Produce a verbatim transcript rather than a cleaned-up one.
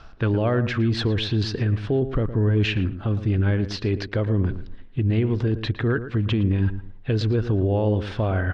The large resources and full preparation of the United States government enabled it to girt Virginia as with a wall of fire.